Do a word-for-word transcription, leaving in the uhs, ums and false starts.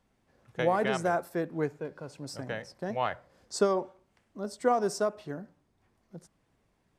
Okay, why does that fit with the customer segments? Okay. Okay. Why? So let's draw this up here. Let's